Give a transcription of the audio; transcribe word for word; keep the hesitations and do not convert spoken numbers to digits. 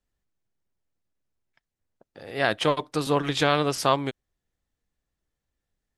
E, Yani çok da zorlayacağını da sanmıyorum.